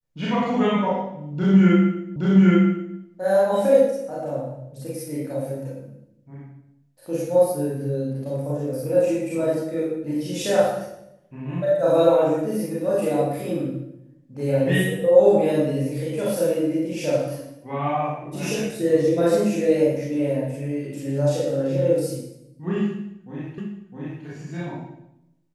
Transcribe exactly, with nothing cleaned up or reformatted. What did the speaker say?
J'ai pas trouvé encore de mieux, de mieux. Euh, en fait, attends, je t'explique en fait Mhm. ce que je pense de, de, de ton projet. Parce que là, tu, tu m'as dit que les t-shirts, en fait, Mhm. la valeur ajoutée, c'est que toi, tu imprimes des, des Oui, photos ou bien des écritures sur les, les t-shirts. voilà. Les t-shirts, c'est- j'imagine, tu les, tu les, tu les, tu les achètes en Algérie aussi. Oui, oui, oui, précisément.